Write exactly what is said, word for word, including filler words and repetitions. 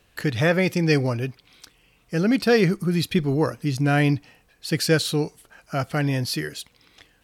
could have anything they wanted. And let me tell you who, who these people were, these nine successful uh, financiers.